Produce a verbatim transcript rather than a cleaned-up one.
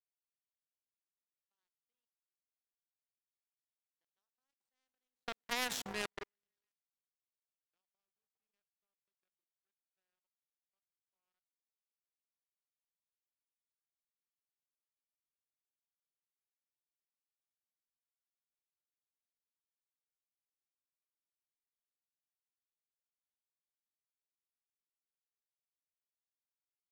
Past memories.